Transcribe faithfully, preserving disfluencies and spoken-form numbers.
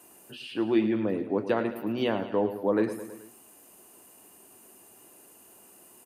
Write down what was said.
是位于美国加利福尼亚州弗雷斯